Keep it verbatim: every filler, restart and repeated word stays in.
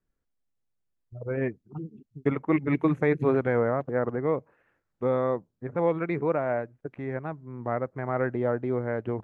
अरे बिल्कुल बिल्कुल सही सोच रहे हो आप यार। देखो, अ, ये सब ऑलरेडी हो रहा है, जैसे कि है ना, भारत में हमारा डी आर डी ओ है जो